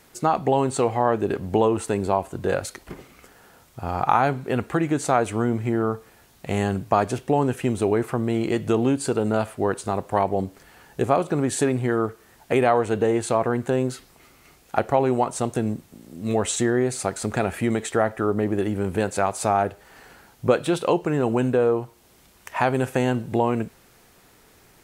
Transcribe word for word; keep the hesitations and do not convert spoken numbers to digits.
It's not blowing so hard that it blows things off the desk. Uh, I'm in a pretty good sized room here, and by just blowing the fumes away from me, it dilutes it enough where it's not a problem. If I was going to be sitting here eight hours a day soldering things, I'd probably want something more serious, like some kind of fume extractor, or maybe that even vents outside. But just opening a window, having a fan blowing